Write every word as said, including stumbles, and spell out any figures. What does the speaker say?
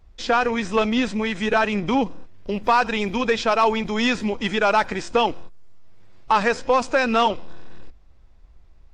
deixar o islamismo e virar hindu? Um padre hindu deixará o hinduísmo e virará cristão? A resposta é não.